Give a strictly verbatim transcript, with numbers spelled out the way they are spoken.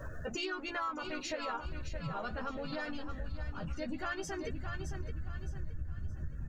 प्रतियोगिनामपेक्षया भवतः मूल्यानि अत्यधिकानि सन्ति।